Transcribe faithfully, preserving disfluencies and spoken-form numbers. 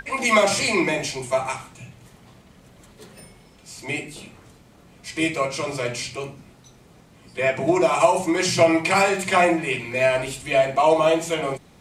die Maschinenmenschen verachte. Das Mädchen steht dort schon seit Stunden. Der Bruderhaufen ist schon kalt, kein Leben mehr, nicht wie ein Baum einzeln und